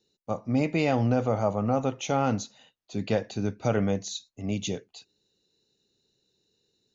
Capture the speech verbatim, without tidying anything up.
But maybe I'll never have another chance to get to the pyramids in Egypt.